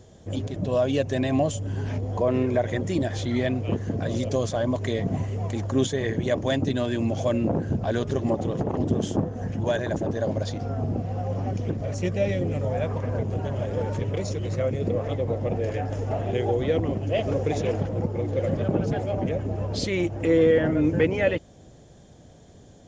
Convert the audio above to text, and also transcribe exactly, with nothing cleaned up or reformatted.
y que todavía tenemos con la Argentina, si bien allí todos sabemos que, que el cruce es vía puente y no de un mojón al otro como otros, otros lugares de la frontera con Brasil. Al siete hay una novedad con respecto al tema de precio que se ha venido trabajando por parte de, del gobierno, los precios de los productos lácteos. Sí, eh, venía el